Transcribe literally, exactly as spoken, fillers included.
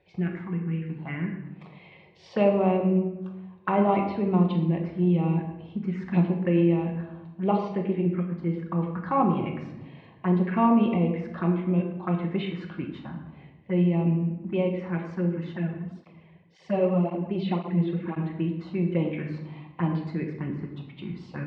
naturally wavy hair. So um, I like to imagine that he uh, he discovered the uh, luster-giving properties of akami eggs, and akami eggs come from a, quite a vicious creature. The um, the eggs have silver shells, so uh, these shark fins were found to be too dangerous and too expensive to produce. So